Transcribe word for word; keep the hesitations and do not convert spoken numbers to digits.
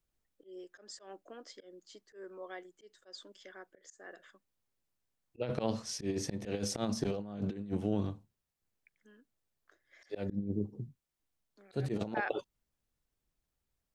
Et comme c'est en conte, il y a une petite euh, moralité de toute façon qui rappelle ça à la fin. D'accord, c'est c'est intéressant, c'est vraiment à deux niveaux, hein. Mm. C'est à deux niveaux. Toi, Voilà. t'es vraiment, Bah,